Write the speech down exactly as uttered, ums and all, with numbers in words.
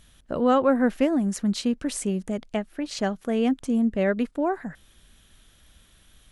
But what were her feelings when she perceived that every shelf lay empty and bare before her?